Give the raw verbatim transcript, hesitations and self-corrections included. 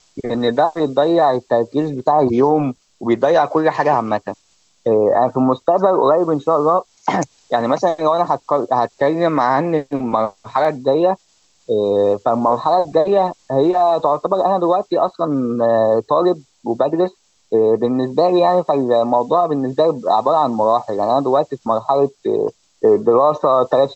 لان ده بيضيع التركيز بتاع اليوم وبيضيع كل حاجه عامه. آه، انا في المستقبل قريب ان شاء الله يعني مثلا لو انا هتك- هتكلم عن المرحله الجايه، آه، فالمرحله الجايه هي تعتبر انا دلوقتي اصلا آه، طالب وبدرس. آه، بالنسبه لي يعني فالموضوع بالنسبه لي عباره عن مراحل. يعني انا دلوقتي في مرحله آه، آه، دراسه ثلاث